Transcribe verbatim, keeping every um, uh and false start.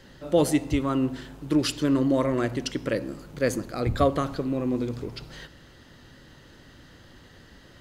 pozitivan, društveno, moralno, etički predznak, ali kao takav moramo da ga proučamo.